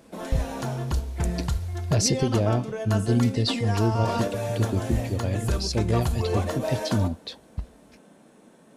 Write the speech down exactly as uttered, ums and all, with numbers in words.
À cet égard, une délimitation géographique plutôt que culturelle s'avère être plus pertinente.